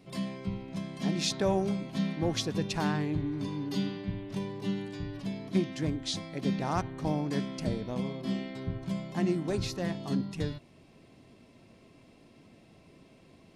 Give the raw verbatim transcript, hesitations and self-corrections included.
and he's stoned most of the time. He drinks at a dark corner table, and he waits there until